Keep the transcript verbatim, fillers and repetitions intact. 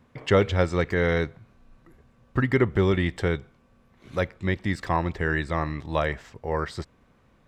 Judge has like a pretty good ability to like make these commentaries on life or